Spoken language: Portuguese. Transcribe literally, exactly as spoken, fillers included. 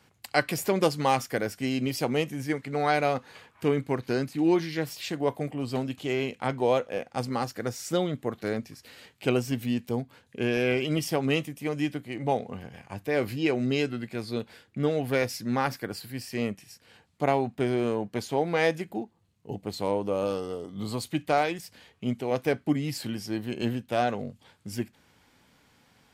a questão das máscaras, que inicialmente diziam que não era tão importante, hoje já se chegou à conclusão de que agora é, as máscaras são importantes, que elas evitam. É, inicialmente tinham dito que, bom, até havia o medo de que as, não houvesse máscaras suficientes para o, o pessoal médico, o pessoal da, dos hospitais, então até por isso eles ev- evitaram dizer